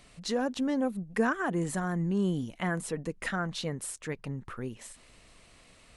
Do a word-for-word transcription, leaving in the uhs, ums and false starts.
"Judgment of God is on me," answered the conscience-stricken priest.